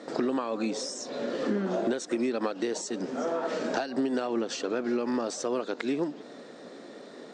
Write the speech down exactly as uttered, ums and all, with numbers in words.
كلهم عواجيز، ناس كبيره معديه السن. هل من اولى الشباب اللي هم الثوره كانت ليهم؟